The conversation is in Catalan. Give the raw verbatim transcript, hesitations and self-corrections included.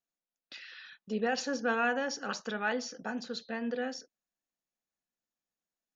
Diverses vegades els treballs van suspendre's